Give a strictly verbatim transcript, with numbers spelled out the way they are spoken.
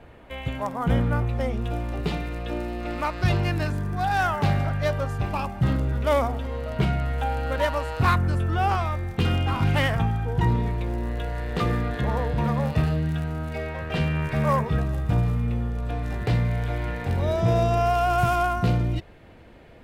Well, honey, nothing, nothing in this world could ever stop this love, could ever stop this love I have for you. Oh, no. Oh, no.